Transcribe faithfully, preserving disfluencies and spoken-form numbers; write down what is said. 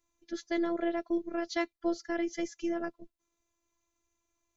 dituzten aurrerako urratsak pozgarri zaizkidalako.